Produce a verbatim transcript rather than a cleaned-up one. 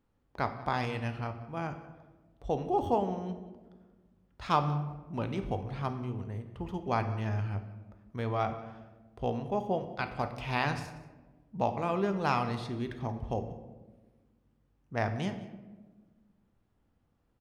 กลับไปนะครับว่าผมก็คงทำเหมือนที่ผมทำอยู่ในทุกๆวันเนี่ยครับไม่ว่าผมก็คงอัดพอดแคสต์บอกเล่าเรื่องราวในชีวิตของผมแบบเนี้ย